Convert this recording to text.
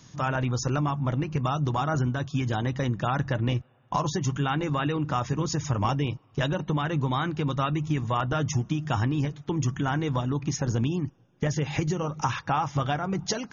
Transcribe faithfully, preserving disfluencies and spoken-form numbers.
सल्लल्लाहु अलैहि वसल्लम आप मरने के बाद दोबारा जिंदा किए जाने का इनकार करने और उसे झुटलाने वाले उन काफिरों से फरमा दें कि अगर तुम्हारे गुमान के मुताबिक ये वादा झूठी कहानी है तो तुम झुटलाने वालों की सरजमीन जैसे हिज्र और अहकाफ वगैरह में चल